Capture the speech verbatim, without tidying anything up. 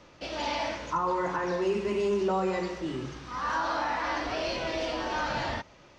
Our unwavering loyalty. Our